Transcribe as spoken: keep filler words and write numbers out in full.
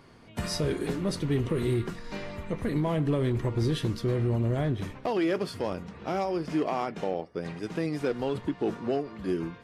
So it must have been pretty a pretty mind-blowing proposition to everyone around you. Oh yeah, it was fun. I always do oddball things, the things that most people won't do.